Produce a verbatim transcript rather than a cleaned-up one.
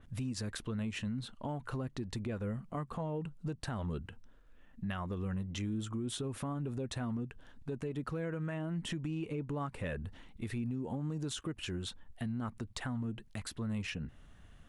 These explanations, all collected together, are called the Talmud. Now the learned Jews grew so fond of their Talmud that they declared a man to be a blockhead if he knew only the Scriptures and not the Talmud explanation.